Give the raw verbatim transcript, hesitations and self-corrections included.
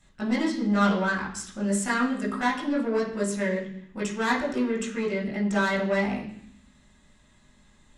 A minute had not elapsed when the sound of the cracking of a whip was heard, which rapidly retreated and died away.